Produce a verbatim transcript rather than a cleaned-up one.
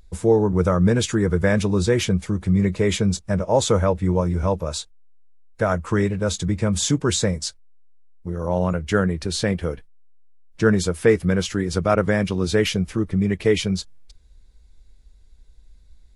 forward with our ministry of evangelization through communications and also help you while you help us. God created us to become super saints. We are all on a journey to sainthood. Journeys of Faith Ministry is about evangelization through communications.